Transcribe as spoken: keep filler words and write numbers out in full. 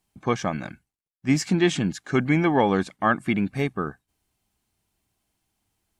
push on them. These conditions could mean the rollers aren't feeding paper,